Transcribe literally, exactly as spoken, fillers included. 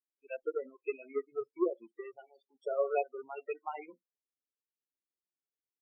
terreno que la biodiversidad. Ustedes han escuchado hablar del mal del Mayo.